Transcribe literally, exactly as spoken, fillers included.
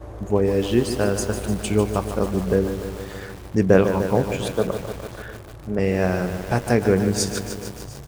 voyager, ça, ça finit toujours par faire de belles, des belles rencontres jusque-là. Mais euh, Patagonie, c'est